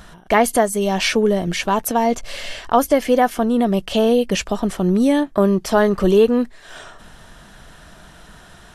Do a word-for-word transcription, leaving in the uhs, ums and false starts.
Geisterseher-Schule im Schwarzwald, aus der Feder von Nina McKay, gesprochen von mir und tollen Kollegen.